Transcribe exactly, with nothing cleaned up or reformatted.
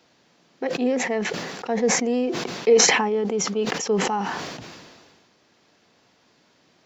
but yields have cautiously edged higher this week so far